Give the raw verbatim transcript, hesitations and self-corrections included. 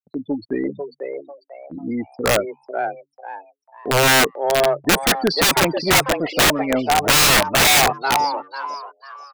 som tog sig in i Israel. Och det är faktiskt så att den kristna församlingen var